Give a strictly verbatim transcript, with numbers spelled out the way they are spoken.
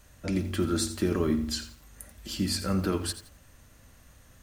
to the steroids. He's under